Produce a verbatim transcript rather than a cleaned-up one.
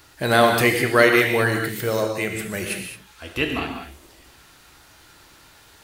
And that will take you right in where you can fill out the information. I did mine.